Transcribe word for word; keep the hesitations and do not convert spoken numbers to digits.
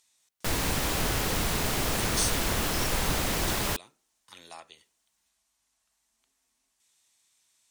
En l'A V.